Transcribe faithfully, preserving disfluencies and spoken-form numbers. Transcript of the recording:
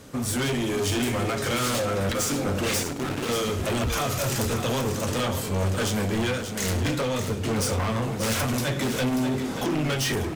الزويري جريمة نكرة مستنا تونس الكل. الأبحاث أثبتت تورط أطراف أجنبية لتواطؤ تونس معهم، ونحب نأكد أن كل من شارك